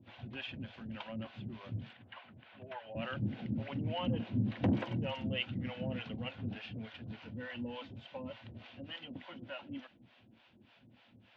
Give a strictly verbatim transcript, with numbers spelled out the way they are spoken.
position if we're going to run up through a more water. But when you want it down the lake, you're going to want it in the run position, which is at the very lowest spot, and then you'll push that lever